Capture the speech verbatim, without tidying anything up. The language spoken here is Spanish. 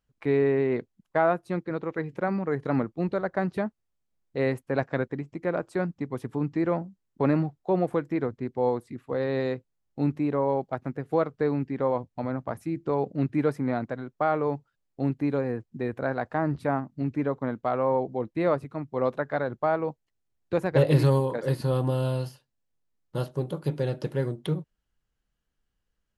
que cada acción que nosotros registramos, registramos el punto de la cancha, este, las características de la acción, tipo si fue un tiro, ponemos cómo fue el tiro, tipo si fue un tiro bastante fuerte, un tiro más o menos pasito, un tiro sin levantar el palo, un tiro de, de detrás de la cancha, un tiro con el palo volteado, así como por la otra cara del palo, todas esas Eh, Eso, características. eso da más, más punto. Qué pena te pregunto.